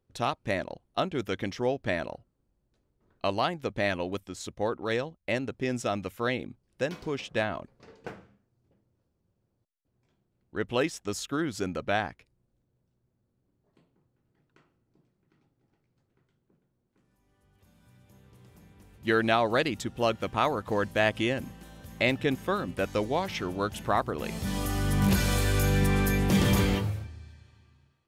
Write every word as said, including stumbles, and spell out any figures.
Top panel under the control panel. Align the panel with the support rail and the pins on the frame, then push down. Replace the screws in the back. You're now ready to plug the power cord back in and confirm that the washer works properly.